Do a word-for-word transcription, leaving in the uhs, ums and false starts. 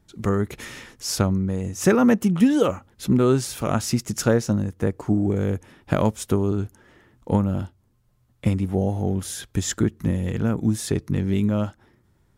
Burke, som øh, selvom at de lyder som noget fra sidste tresserne, der kunne øh, have opstået under Andy Warhols beskyttende eller udsættende vinger,